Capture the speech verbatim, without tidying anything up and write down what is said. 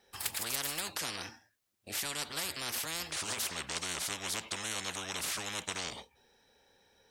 We got a newcomer. You showed up late, my friend. Trust me, brother. If it was up to me, I never would have shown up at all.